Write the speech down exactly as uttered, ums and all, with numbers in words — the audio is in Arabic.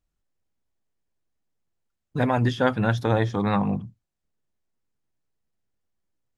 لا، ما عنديش شغف ان انا اشتغل اي شغلانه عموما.